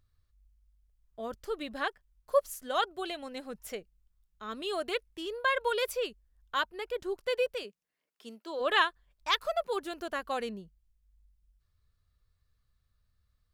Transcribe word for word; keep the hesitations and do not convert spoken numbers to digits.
অর্থ বিভাগ খুব শ্লথ বলে মনে হচ্ছে। আমি ওদের তিনবার বলেছি আপনাকে ঢুকতে দিতে, কিন্তু ওরা এখনও পর্যন্ত তা করেনি।